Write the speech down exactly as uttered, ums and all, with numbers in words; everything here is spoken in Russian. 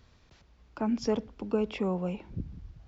концерт пугачевой